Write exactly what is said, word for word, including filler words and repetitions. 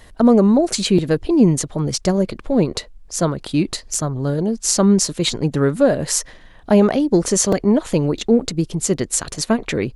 Among a multitude of opinions upon this delicate point, some acute, some learned, some sufficiently the reverse, I am able to select nothing which ought to be considered satisfactory,